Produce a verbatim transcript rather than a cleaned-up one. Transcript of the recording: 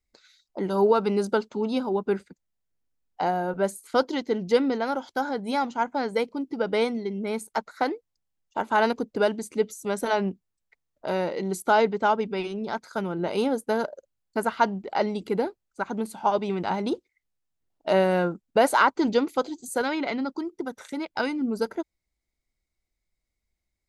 اللي هو بالنسبة لطولي هو بيرفكت. آه بس فترة الجيم اللي انا روحتها دي انا مش عارفة ازاي كنت ببان للناس اتخن. مش عارفة هل انا كنت بلبس لبس مثلا آه الستايل بتاعه بيبيني اتخن ولا ايه، بس ده كذا حد قال لي كده، كذا حد من صحابي من اهلي. آه بس قعدت الجيم في فترة الثانوي لان انا كنت بتخنق قوي من المذاكرة.